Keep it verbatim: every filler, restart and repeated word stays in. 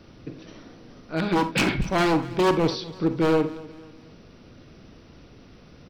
and find tables prepared